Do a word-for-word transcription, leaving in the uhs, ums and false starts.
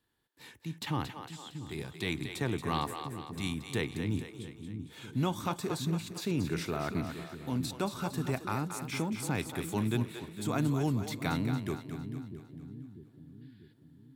Die Times, der Daily Telegraph, die Daily News. Noch hatte es nicht zehn geschlagen, und doch hatte der Arzt schon Zeit gefunden zu einem Rundgang durch